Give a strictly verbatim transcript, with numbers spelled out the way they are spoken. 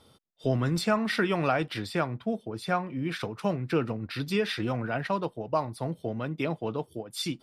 火门枪是用来指向突火枪与手铳这种直接使用燃烧的火棒从火门点火的火器，